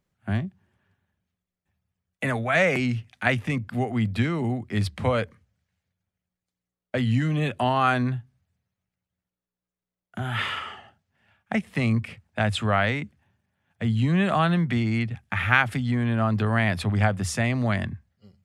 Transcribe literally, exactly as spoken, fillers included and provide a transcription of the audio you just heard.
right? In a way, I think what we do is put a unit on, uh, I think that's right, a unit on Embiid, a half a unit on Durant, so we have the same win.